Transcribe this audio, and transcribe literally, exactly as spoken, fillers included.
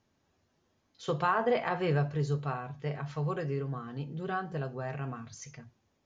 Suo padre aveva preso parte a favore dei Romani durante la guerra marsica.